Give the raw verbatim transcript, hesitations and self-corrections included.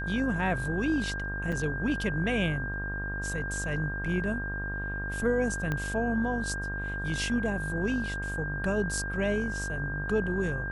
"You have wished as a wicked man," said Saint Peter. "First and foremost, you should have wished for God's grace and goodwill.